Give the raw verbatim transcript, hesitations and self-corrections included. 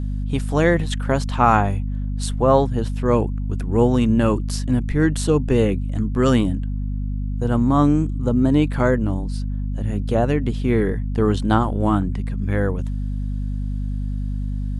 He flared his crest high, swelled his throat with rolling notes, and appeared so big and brilliant that among the many cardinals that had gathered to hear, there was not one to compare with him.